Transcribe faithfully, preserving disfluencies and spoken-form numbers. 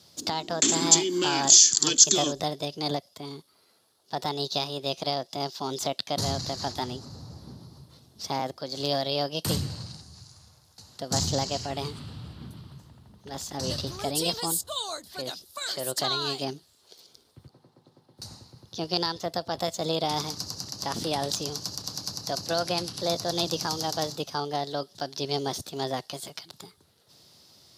Start होता है और हम इधर उधर देखने लगते हैं, पता नहीं क्या ही देख रहे होते हैं, फ़ोन सेट कर रहे होते हैं, पता नहीं शायद खुजली हो रही होगी कहीं, तो बस लगे पड़े हैं। बस अभी ठीक करेंगे फ़ोन, फिर शुरू करेंगे गेम, क्योंकि नाम से तो पता चल ही रहा है काफ़ी आलसी हूँ। तो प्रो गेम प्ले तो नहीं दिखाऊंगा, बस दिखाऊंगा लोग पबजी में मस्ती मजाक कैसे करते हैं।